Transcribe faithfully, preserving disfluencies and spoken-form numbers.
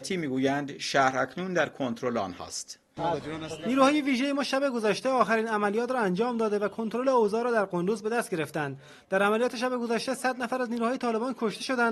میگویند شهر اکنون در کنترل آنهاست. نیروهای ویژه ما شب گذشته آخرین عملیات را انجام داده و کنترل اوضاع را در قندوز به دست گرفتند. در عملیات شب گذشته صد نفر از نیروهای طالبان کشته شدند.